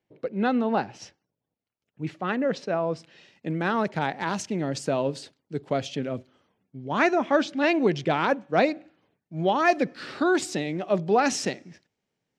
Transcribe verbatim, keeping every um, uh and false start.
But nonetheless, we find ourselves in Malachi asking ourselves the question of, why the harsh language, God, right? Why the cursing of blessings?